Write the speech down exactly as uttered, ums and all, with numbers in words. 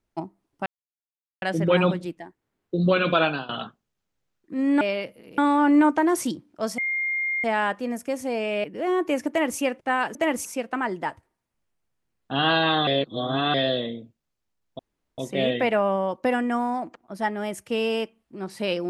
para, para hacer bueno, una joyita. Un bueno para nada. No, eh, no, no tan así. O sea, o sea tienes que ser, eh, tienes que tener cierta, tener cierta maldad. Ah, okay. Okay. Sí, pero, pero no, o sea, no es que, no sé, un